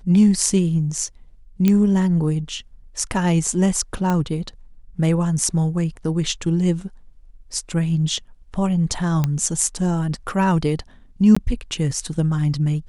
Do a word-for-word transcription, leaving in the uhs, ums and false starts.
New scenes, new language, skies less clouded, may once more wake the wish to live. Strange, foreign towns astir and crowded, new pictures to the mind may